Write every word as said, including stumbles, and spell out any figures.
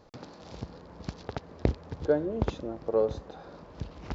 конечно просто